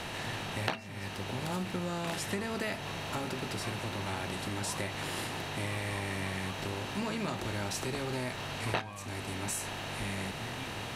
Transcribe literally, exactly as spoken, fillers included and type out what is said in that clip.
えー、とこのアンプはステレオでアウトプットすることができまして、えー、ともう今これはステレオでつないでいます。えー